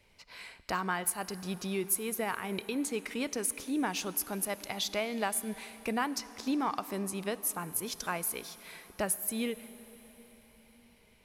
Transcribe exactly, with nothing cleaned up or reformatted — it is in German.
Damals hatte die Diözese ein integriertes Klimaschutzkonzept erstellen lassen, genannt Klimaoffensive zwanzig dreißig. Das Ziel: